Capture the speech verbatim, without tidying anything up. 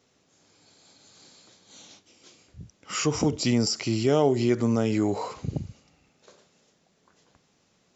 шуфутинский я уеду на юг